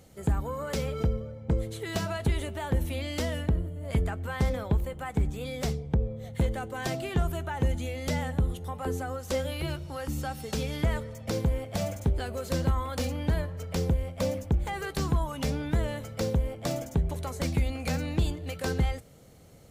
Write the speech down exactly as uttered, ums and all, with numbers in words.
Je suis abattu, je perds le fil. Et t'as pas un euro, fais pas de deal. Et t'as pas un kilo, fais pas le dealer. Je prends pas ça au sérieux, ouais ça fait dealer. Eh, eh, la gosse dandine. Eh, eh, elle veut tout volume. Eh, eh, pourtant c'est qu'une gamine, mais comme elle